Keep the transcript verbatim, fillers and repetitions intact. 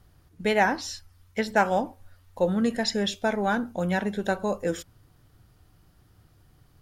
Beraz, ez dago komunikazio esparruan oinarritutako euskara.